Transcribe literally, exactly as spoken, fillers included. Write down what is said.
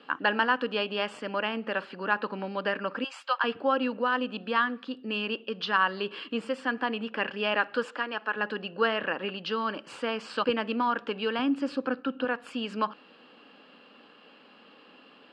Dal malato di AIDS morente raffigurato come un moderno Cristo ai cuori uguali di bianchi, neri e gialli. In sessanta anni di carriera Toscani ha parlato di guerra, religione, sesso, pena di morte, violenza e soprattutto razzismo.